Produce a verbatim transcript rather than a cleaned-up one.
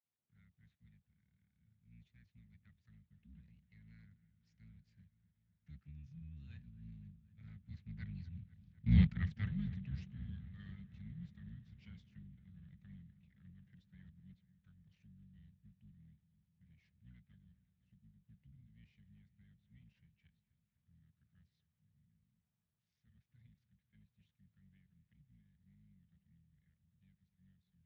происходит замечательный этап самокультуры, и она становится так называемым постмодернизмом. Ну, а второе, это то, что кино становится частью экономики. Оно перестает быть как бы сугубо культурной вещью. Более того, сугубо культурные вещи в ней остается меньшая часть. Она как раз срастает с капиталистическим конвейером прибыли, ну, вот эту новую эру, где это становится